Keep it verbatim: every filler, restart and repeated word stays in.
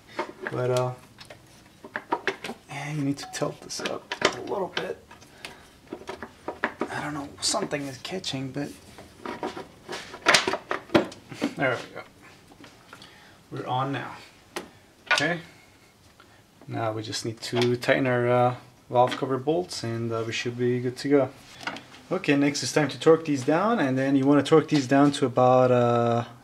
But uh, yeah, you need to tilt this up a little bit. I don't know, something is catching, but there we go. We're on now. Okay. Now we just need to tighten our uh, valve cover bolts, and uh, we should be good to go. Okay, next it's time to torque these down, and then you want to torque these down to about uh,